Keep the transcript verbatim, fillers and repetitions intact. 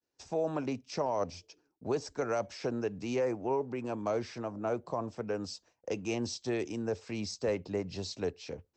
formally charged with corruption, the D A will bring a motion of no confidence against her in the Free State legislature.